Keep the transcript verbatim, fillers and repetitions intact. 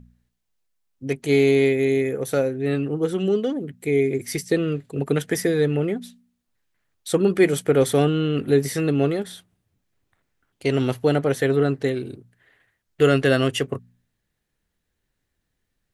de que, o sea, en un- es un mundo en el que existen como que una especie de demonios. Son vampiros, pero son, les dicen demonios, que nomás pueden aparecer durante el, durante la noche. Por,